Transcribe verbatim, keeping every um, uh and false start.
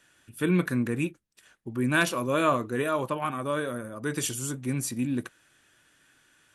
الفيلم كان جريء وبيناقش قضايا جريئة، وطبعا قضايا قضية الشذوذ الجنسي دي اللي